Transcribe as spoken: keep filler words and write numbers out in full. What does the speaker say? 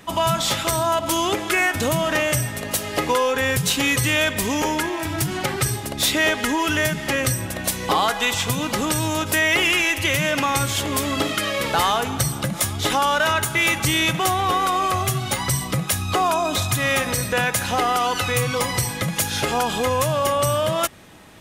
সবকে ধরে করেছি যে ভুল, সে ভুলেতে আজ শুধু দেই যে মাসুল। তাই সারাটি জীবন কষ্টের দেখা পেল সহজ।